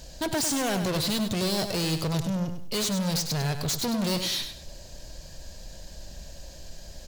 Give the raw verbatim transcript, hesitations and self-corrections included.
No pasaba, por ejemplo, eh, como es nuestra costumbre,